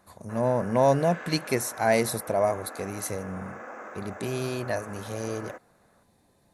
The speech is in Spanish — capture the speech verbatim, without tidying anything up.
No, no, no apliques a esos trabajos que dicen Filipinas, Nigeria.